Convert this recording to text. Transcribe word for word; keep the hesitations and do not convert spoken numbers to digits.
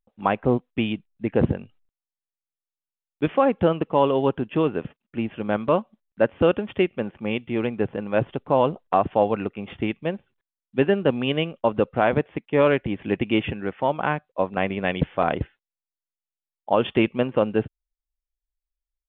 Michael P. Dickerson. Before I turn the call over to Joseph, please remember that certain statements made during this investor call are forward-looking statements within the meaning of the Private Securities Litigation Reform Act of nineteen ninety-five. All statements on this